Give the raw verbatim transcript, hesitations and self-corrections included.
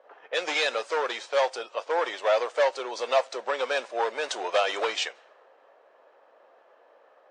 In the end, authorities felt it, authorities rather felt it was enough to bring him in for a mental evaluation.